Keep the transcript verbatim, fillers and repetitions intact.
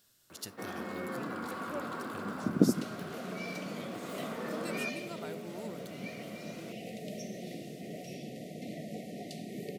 미쳤다라는 그런 그런 말을 했습니다. 근데 비민가 말고